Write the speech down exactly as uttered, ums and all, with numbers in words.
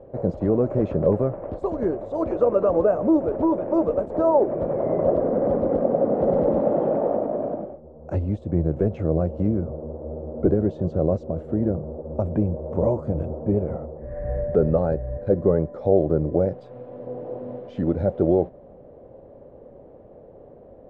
Seconds to your location, over. Soldiers! Soldiers on the double down! Move it, move it, move it! Let's go! I used to be an adventurer like you, but ever since I lost my freedom, I've been broken and bitter. The night had grown cold and wet. She would have to walk